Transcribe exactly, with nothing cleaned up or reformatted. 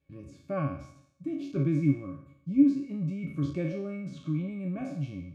It's fast. Ditch the busy work. Use Indeed for scheduling, screening, and messaging.